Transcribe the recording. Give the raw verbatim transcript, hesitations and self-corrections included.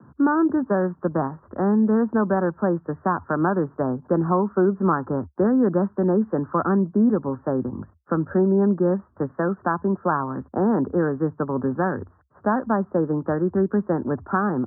Mom deserves the best, and there's no better place to shop for Mother's Day than Whole Foods Market. They're your destination for unbeatable savings, from premium gifts to show-stopping flowers and irresistible desserts. Start by saving thirty-three percent with Prime